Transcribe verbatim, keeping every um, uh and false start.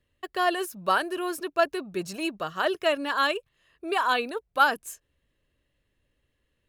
واریاہ کالس بنٛد روزنہٕ پتہٕ بجلی بحال کرنہٕ آیہ مےٚ آیہ نہٕ پژھ۔